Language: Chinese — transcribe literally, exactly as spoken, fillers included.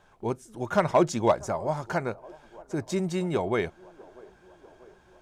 我我看了好几个晚上，哇，看得这个津津有味。